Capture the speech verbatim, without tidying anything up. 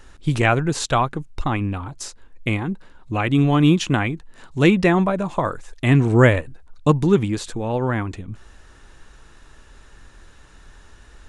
He gathered a stalk of pine knots, and, lighting one each night, lay down by the hearth and read, oblivious to all around him.